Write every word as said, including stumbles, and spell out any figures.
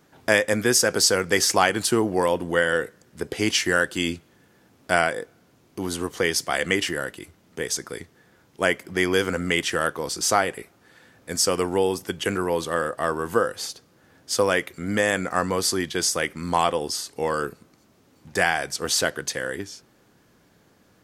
Uh, in this episode, they slide into a world where the patriarchy uh, was replaced by a matriarchy, basically. Like, they live in a matriarchal society. And so the roles, the gender roles are, are reversed. So, like, men are mostly just, like, models or dads or secretaries.